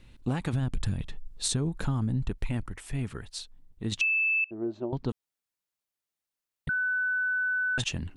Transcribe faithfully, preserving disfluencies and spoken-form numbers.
Lack of appetite, so common to pampered favorites, is the result of digestion.